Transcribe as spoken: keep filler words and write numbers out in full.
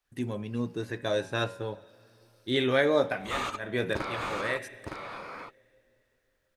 Último minuto, ese cabezazo. Y luego también los nervios del tiempo extra.